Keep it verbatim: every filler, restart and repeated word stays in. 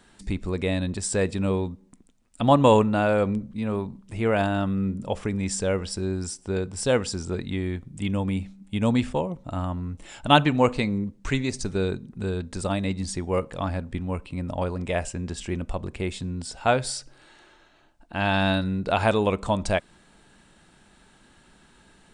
people again and just said, you know, I'm on my own now. I'm, you know, here I am offering these services, the the services that you you know me you know me for. Um, and I'd been working previous to the the design agency work. I had been working in the oil and gas industry in a publications house, and I had a lot of contact.